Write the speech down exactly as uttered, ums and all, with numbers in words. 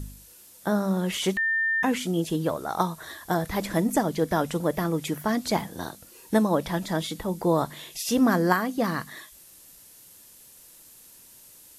呃，十二十年前有了哦，呃，他很早就到中国大陆去发展了。那么我常常是透过喜马拉雅